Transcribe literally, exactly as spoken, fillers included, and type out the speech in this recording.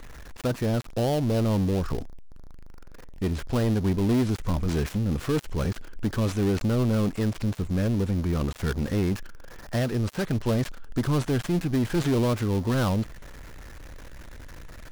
such as all men are mortal. It is plain that we believe this proposition in the first place because there is no known instance of men living beyond a certain age, and in the second place because there seem to be physiological grounds